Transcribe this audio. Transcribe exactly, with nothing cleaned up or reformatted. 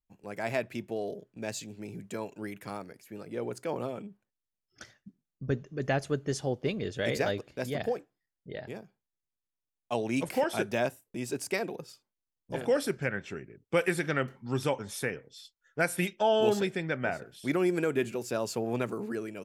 Like, I had people messaging me who don't read comics, being like, "Yo, what's going on?" But but that's what this whole thing is, right? Exactly. Like, that's yeah. the point. Yeah. Yeah. A leak, of course a it, death. These it's scandalous. Of yeah. course, it penetrated, but is it going to result in sales? That's the only we'll thing that matters. We'll we don't even know digital sales, so we'll never really know